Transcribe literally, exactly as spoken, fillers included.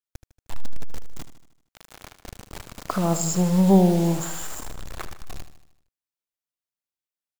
Козлов.